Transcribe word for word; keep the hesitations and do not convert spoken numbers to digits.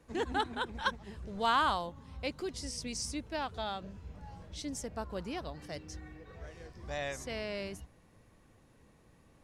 Waouh! Écoute, je suis super... Euh, je ne sais pas quoi dire, en fait. Ben... C'est...